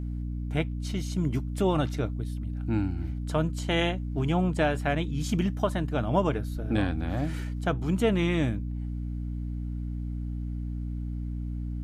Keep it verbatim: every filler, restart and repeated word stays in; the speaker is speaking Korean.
백칠십육조 원어치 갖고 있습니다. 음. 전체 운용 자산의 이십일 퍼센트가 넘어버렸어요. 네네. 자, 문제는